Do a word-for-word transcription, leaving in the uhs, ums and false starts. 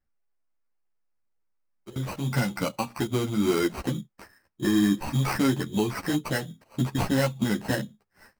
İyisin kanka, affedersin. Ee, şimdi şöyle, boştayken, hiçbir şey yapmıyorken,